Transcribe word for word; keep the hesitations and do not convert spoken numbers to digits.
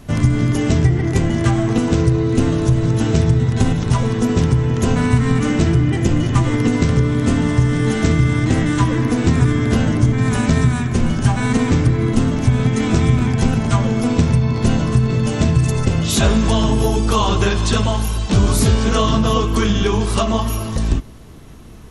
شمعة وقعد الجمع دوست رانا كله خمع